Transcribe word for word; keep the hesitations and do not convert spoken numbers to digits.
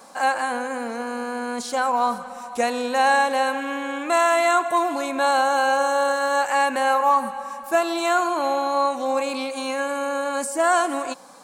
أنشره كلا لما يقض ما أمره فلينظر الإنسان